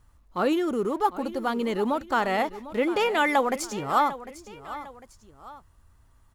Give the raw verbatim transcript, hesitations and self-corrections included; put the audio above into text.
ஐநூறு ரூபா கொடுத்து வாங்கின ரிமோட் கார ரெண்டே நாள்ல உடைச்சிட்டியா?